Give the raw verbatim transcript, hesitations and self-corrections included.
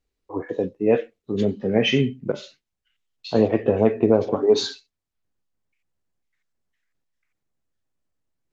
والحتت ديت طول ما انت ماشي لا، اي حته هناك كده كويسه.